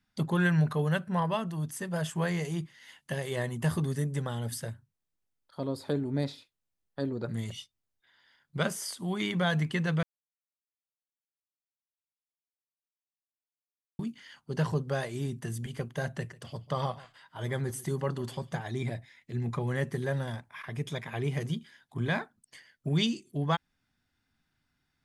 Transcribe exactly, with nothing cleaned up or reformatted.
تحط كل المكونات مع بعض وتسيبها شوية ايه، تا- يعني تاخد وتدي مع نفسها. خلاص حلو ماشي. حلو ده. ماشي. بس وبعد كده بقى، وتاخد بقى ايه التسبيكة بتاعتك تحطها على جنب تستوي برضو، وتحط عليها المكونات اللي انا حكيت لك عليها دي كلها. و- وبعد